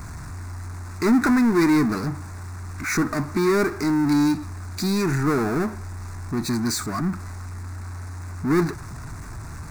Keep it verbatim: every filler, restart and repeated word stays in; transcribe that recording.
incoming variable should appear in the key row, which is this one, with